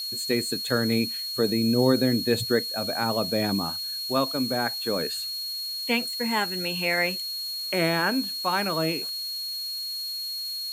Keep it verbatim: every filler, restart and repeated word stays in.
States Attorney for the Northern District of Alabama. Welcome back, Joyce. Thanks for having me, Harry. And finally,